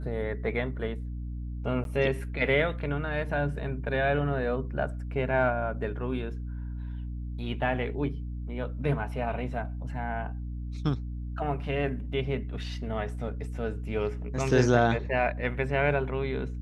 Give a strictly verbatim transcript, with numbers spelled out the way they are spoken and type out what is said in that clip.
de, de gameplays. Entonces creo que en una de esas entré a ver uno de Outlast que era del Rubius. Y dale, uy, me dio demasiada risa. O sea, como que dije, uff, no, esto, esto es Dios. Entonces es la... empecé, a, empecé a ver al Rubius.